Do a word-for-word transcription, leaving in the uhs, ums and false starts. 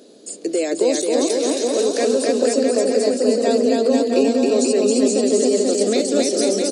de agosto, colocando cincuenta metros